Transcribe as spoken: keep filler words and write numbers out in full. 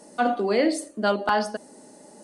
nord-oest del Pas de